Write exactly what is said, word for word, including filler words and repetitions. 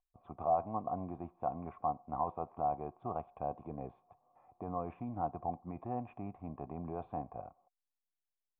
zu tragen und angesichts der angespannten Haushaltslage zu rechtfertigen ist. Der neue Schienenhaltepunkt Mitte entsteht hinter dem Luer Center.